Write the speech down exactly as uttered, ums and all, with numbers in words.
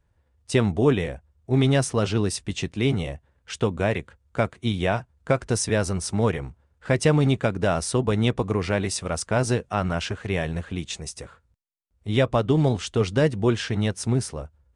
Тем более, у меня сложилось впечатление, что Гарик, как и я, как-то связан с морем, хотя мы никогда особо не погружались в рассказы о наших реальных личностях. Я подумал, что ждать больше нет смысла,